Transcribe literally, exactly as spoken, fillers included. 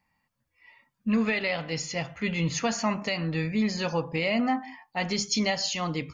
Nouvelair dessert plus d'une soixantaine de villes européennes à destination des